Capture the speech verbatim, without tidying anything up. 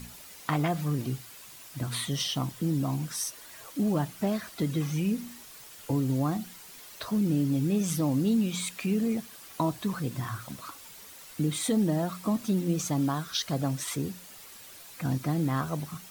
à la volée, dans ce champ immense où, à perte de vue, au loin, trônait une maison minuscule entourée d'arbres. Le semeur continuait sa marche cadencée, quand un arbre,